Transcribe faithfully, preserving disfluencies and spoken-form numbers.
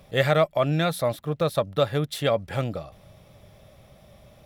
ଏହାର ଅନ୍ୟ ସଂସ୍କୃତ ଶବ୍ଦ ହେଉଛି ଅଭ୍ୟଙ୍ଗ ।